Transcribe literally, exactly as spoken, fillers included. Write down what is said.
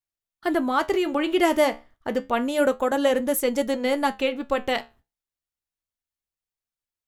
அந்த மாத்திரைய முழுங்கிடாத, அது பன்னியோட குடல்ல இருந்து செஞ்சதுன்னு நான் கேள்விப்பட்டேன்.